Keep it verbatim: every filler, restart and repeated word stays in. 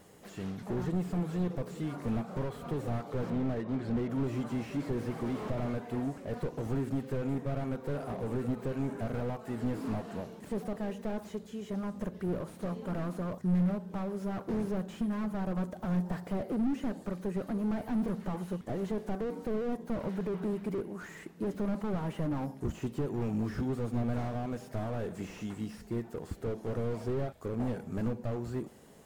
Kouření samozřejmě patří k naprosto základním a jedním z nejdůležitějších rizikových parametrů. Je to ovlivnitelný parametr a ovlivnitelný relativně snadno. Přesto každá třetí žena trpí osteoporózou. Menopauza už začíná varovat, ale také i muže, protože oni mají andropauzu. Takže tady to je to období, kdy už je to napováženou. Určitě u mužů zaznamenáváme stále vyšší výskyt osteoporózy a kromě menopauzy